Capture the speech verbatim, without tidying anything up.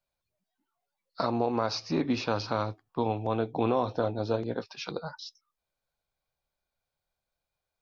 اما مستی بیش از حد به عنوان گناه در نظر گرفته شده است.